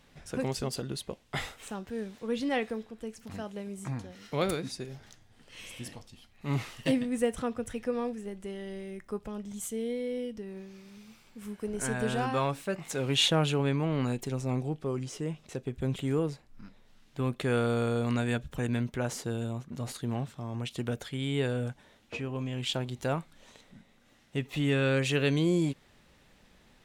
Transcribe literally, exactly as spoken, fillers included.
Ça a okay. commencé en salle de sport. C'est un peu original comme contexte pour faire de la musique. Mmh. Ouais, ouais, c'est... C'était sportif. Et vous vous êtes rencontrés comment ? Vous êtes des copains de lycée de... Vous connaissez euh, déjà ? Bah en fait, Richard, Jérôme et moi, on a été dans un groupe au lycée qui s'appelait Punk Leaders. Donc euh, on avait à peu près les mêmes places euh, d'instruments. Enfin, moi j'étais batterie, euh, Jérôme et Richard guitare. Et puis euh, Jérémy,